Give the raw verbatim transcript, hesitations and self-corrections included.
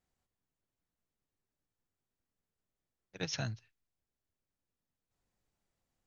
Interesante.